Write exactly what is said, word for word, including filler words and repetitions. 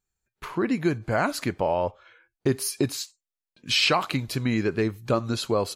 pretty good basketball. It's it's shocking to me that they've done this well